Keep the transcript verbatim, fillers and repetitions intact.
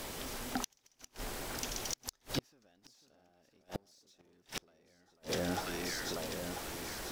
If events uh, equals to player, player, player,